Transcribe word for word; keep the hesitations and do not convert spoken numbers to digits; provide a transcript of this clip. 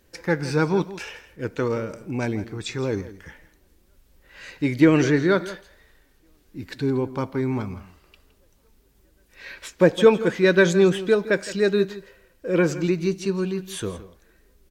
Как зовут этого маленького человека? И где он живет? И кто его папа и мама? В потемках я даже не успел как следует разглядеть его лицо.